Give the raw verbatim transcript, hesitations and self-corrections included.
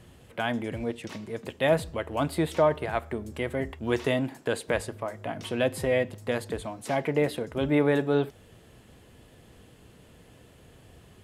time during which you can give the test, but once you start, you have to give it within the specified time. So let's say the test is on Saturday, so it will be available